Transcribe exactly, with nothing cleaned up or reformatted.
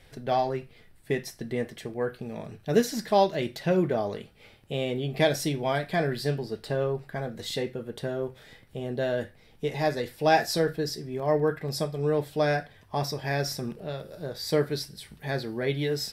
The dolly fits the dent that you're working on. Now this is called a toe dolly, and you can kind of see why. It kind of resembles a toe, kind of the shape of a toe, and uh, it has a flat surface. If you are working on something real flat, also has some uh, a surface that has a radius.